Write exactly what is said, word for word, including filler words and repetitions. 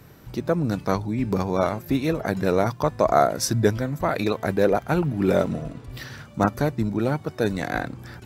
Kita mengetahui bahwa fi'il adalah qata'a, sedangkan fa'il adalah al-gulamu. Maka timbullah pertanyaan,